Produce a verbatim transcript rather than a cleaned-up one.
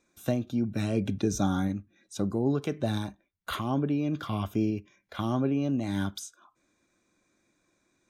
thank you bag design. So go look at that. Comedy and coffee, comedy and naps.